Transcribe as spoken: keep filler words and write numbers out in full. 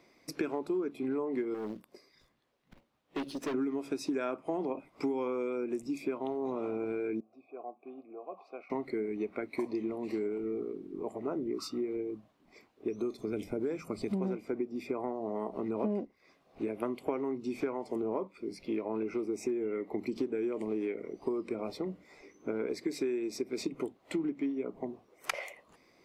L'espéranto est une langue euh, équitablement facile à apprendre pour euh, les différents euh, les différents pays de l'Europe, sachant qu'il n'y a pas que des langues euh, romanes, il y a aussi euh, il y a d'autres alphabets. Je crois qu'il y a trois mmh. alphabets différents en, en Europe. Mmh. Il y a vingt-trois langues différentes en Europe, ce qui rend les choses assez euh, compliquées d'ailleurs dans les euh, coopérations. Euh, est-ce que c'est, c'est facile pour tous les pays à apprendre ?